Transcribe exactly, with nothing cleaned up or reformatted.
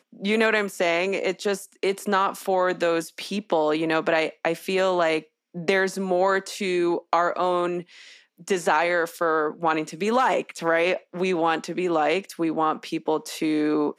you know what I'm saying? It just, it's not for those people, you know, but I, I feel like there's more to our own desire for wanting to be liked, right? We want to be liked. We want people to